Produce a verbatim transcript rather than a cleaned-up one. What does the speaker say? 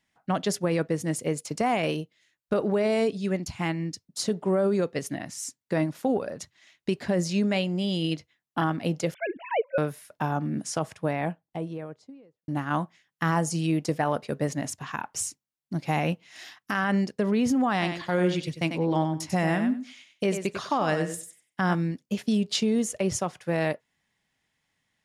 not just where your business is today, but where you intend to grow your business going forward, because you may need um, a different of um, software a year or two years from now as you develop your business, perhaps. Okay. And the reason why I, I encourage you to think, think long term is, is because um, if you choose a software